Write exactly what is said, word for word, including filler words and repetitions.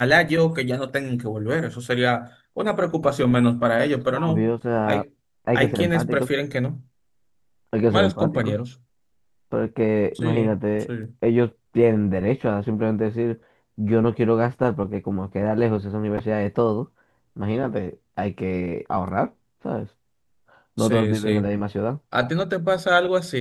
Ojalá yo que ya no tengan que volver, eso sería una preocupación menos para ellos, pero no, Obvio, o sea, hay, hay que hay ser quienes empáticos, prefieren que no. hay que ser Malos empáticos, compañeros. porque Sí, imagínate, sí. ellos tienen derecho a simplemente decir, yo no quiero gastar porque como queda lejos esa universidad de todo, imagínate, hay que ahorrar, ¿sabes? No todos Sí, viven en la sí. misma ciudad. ¿A ti no te pasa algo así?